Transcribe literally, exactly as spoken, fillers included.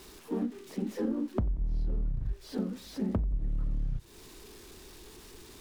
wanting to, so, so cynical.